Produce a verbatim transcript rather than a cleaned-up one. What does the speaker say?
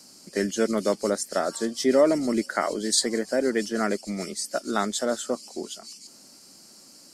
Il giorno dopo la strage, Girolamo Licausi, segretario regionale comunista, lancia la sua accusa.